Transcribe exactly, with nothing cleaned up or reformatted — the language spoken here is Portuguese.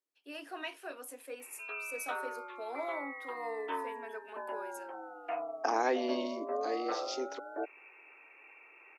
E aí, como é que foi? Você fez, você só fez o ponto ou fez mais alguma coisa? Aí, aí a gente entrou